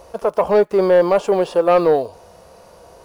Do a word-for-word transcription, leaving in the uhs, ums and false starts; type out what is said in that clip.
את התוכנית עם משהו משלנו.